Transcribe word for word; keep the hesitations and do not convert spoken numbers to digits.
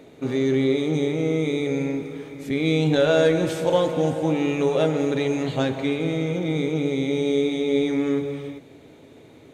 فيها يفرق كل أمر حكيم